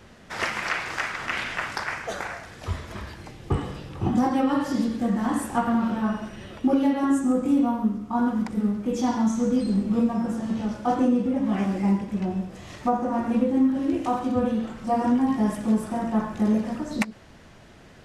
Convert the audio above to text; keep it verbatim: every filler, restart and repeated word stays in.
धन्यवाद श्रीयुक्त दास आपणकर मूल्यवान स्मृति एवं अनुभूति किछा मसुदी वृंद सहित अति निबिड़ भाव लांकित वर्तमान निवेदन करी अति बड़ी जगन्नाथ दास पुरस्कार प्राप्त लेखक श्री